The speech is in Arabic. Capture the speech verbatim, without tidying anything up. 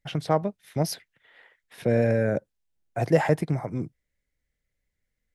عشان صعبة في مصر، فهتلاقي حياتك مح...